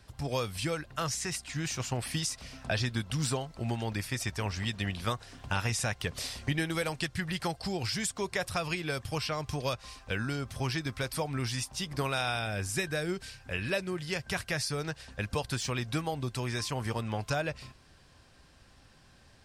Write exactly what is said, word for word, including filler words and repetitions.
pour euh, viol incestueux sur son fils âgé de douze ans. Au moment des faits, c'était en juillet deux mille vingt à Ressac. Une nouvelle enquête publique en cours jusqu'au quatre avril prochain pour euh, le projet de plateforme logistique dans la Z A E Lanolier à Carcassonne. Elle porte sur les demandes d'autorisation environnementale.